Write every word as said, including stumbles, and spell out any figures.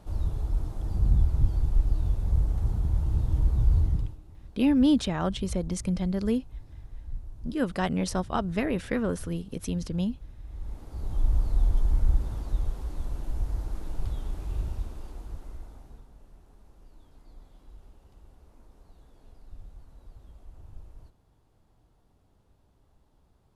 "Dear me, child," she said discontentedly. "You have gotten yourself up very frivolously, it seems to me."